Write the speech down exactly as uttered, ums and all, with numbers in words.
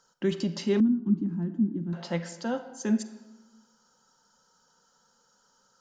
Durch die Themen und die Haltung ihrer Texte sind